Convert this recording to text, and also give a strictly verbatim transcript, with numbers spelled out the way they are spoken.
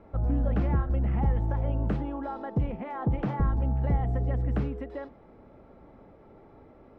byder jer min hals. Der er ingen tvivl om, at det her, det er min plads. At jeg skal sige til dem